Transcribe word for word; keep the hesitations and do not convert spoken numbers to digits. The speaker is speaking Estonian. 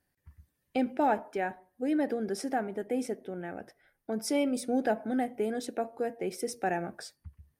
Empaatia - võime tunda seda, mida teised tunnevad - on see, mis muudab mõned teenusepakkujad teistest paremaks.